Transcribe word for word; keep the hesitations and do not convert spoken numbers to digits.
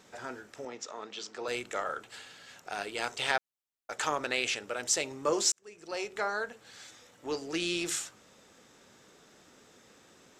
five hundred points on just Glade Guard. Uh, you have to have a combination, but I'm saying mostly Glade Guard will leave